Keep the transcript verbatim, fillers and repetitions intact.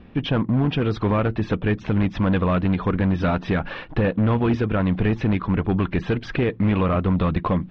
će Munče razgovarati sa predstavnicima nevladinih organizacija te novo izabranim predsjednikom Republike Srpske Miloradom Dodikom.